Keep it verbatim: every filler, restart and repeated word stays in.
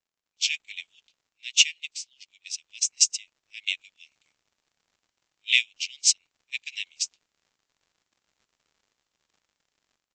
Джек Оливуд, начальник службы безопасности Омега-банка. Лео Джонсон, экономист.